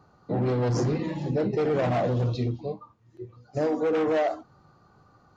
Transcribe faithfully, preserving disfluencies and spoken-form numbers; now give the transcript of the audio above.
ubuyobozi kudatererana uru rubyiruko nubwo ruba